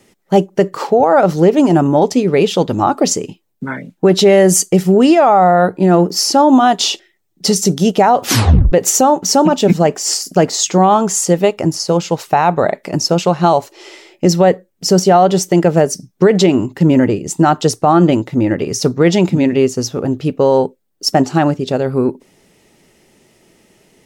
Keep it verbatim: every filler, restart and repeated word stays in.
like the core of living in a multiracial democracy. Right. Which is, if we are, you know, so much, just to geek out, but so so much of like like strong civic and social fabric and social health is what sociologists think of as bridging communities, not just bonding communities. So bridging communities is when people spend time with each other who